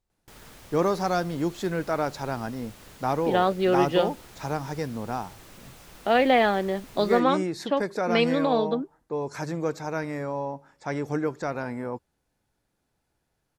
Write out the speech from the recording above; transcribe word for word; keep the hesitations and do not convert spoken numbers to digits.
여러 사람이 육신을 따라 jaran하니 나로 Biraz yorucu. 나도 자랑하겠노라. Öyle yani. O zaman 이 çok 스펙 memnun 자랑해요. oldum. 또 가진 것 자랑해요. 자기 권력 자랑해요.